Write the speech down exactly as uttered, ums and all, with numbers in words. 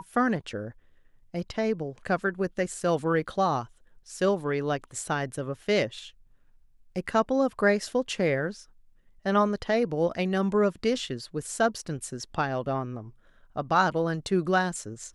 Furniture: a table covered with a silvery cloth, silvery like the sides of a fish. A couple of graceful chairs, and on the table a number of dishes with substances piled on them, a bottle and two glasses.